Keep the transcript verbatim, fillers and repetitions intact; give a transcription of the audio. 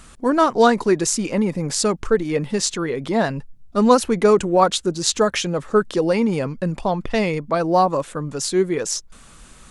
We're not likely to see anything so pretty in history again, unless we go to watch the destruction of Herculaneum and Pompeii by lava from Vesuvius.